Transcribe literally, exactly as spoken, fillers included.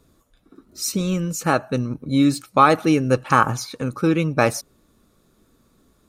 Scenes have been used widely in the past, including by